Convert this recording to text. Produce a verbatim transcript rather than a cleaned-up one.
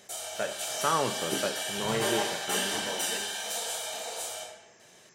type sounds or type noises or something.